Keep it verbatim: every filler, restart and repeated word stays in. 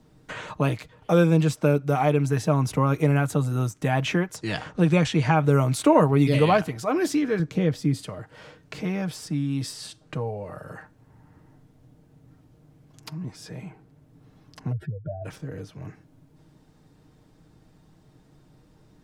Like, other than just the, the items they sell in store, like In-N-Out sells those dad shirts. Yeah. Like, they actually have their own store where you yeah, can go yeah. buy things. So I'm going to see if there's a K F C store. K F C store. Let me see. I'm going to feel bad if there is one.